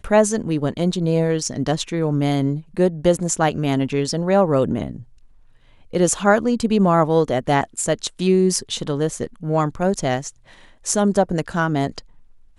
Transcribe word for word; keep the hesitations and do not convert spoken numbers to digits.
Present, we want engineers, industrial men, good businesslike managers, and railroad men. It is hardly to be marveled at that such views should elicit warm protest, summed up in the comment,